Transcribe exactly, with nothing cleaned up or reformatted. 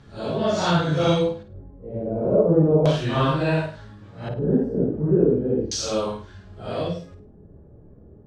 a long time ago, and I don't really know much beyond that. Uh, but it's been really big. So, uh,